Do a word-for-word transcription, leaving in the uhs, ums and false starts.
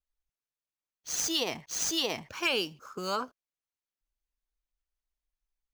谢谢配合